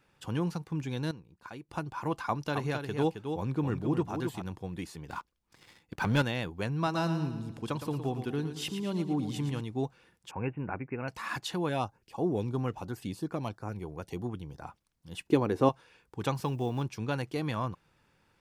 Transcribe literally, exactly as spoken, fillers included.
전용 상품 중에는 가입한 바로 다음 달에 예약해도 원금을 모두 받을 수 있는 보험도 있습니다. 반면에 웬만한 이 보장성 보험들은 십 년이고 이십 년이고 정해진 납입 기간을 다 채워야 겨우 원금을 받을 수 있을까 말까 하는 경우가 대부분입니다. 쉽게 말해서 보장성 보험은 중간에 깨면